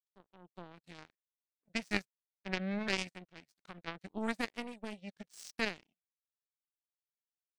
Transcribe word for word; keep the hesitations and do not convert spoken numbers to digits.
oh God, yeah, this is an amazing place to come down to? Or is there any way you could stay